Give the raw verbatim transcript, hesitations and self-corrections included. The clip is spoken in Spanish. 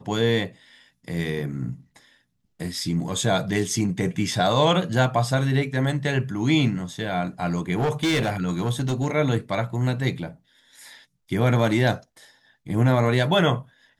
puede, eh, el sim- o sea, del sintetizador ya pasar directamente al plugin, o sea, a, a lo que vos quieras, a lo que vos se te ocurra, lo disparás con una tecla. Qué barbaridad, es una barbaridad. Bueno.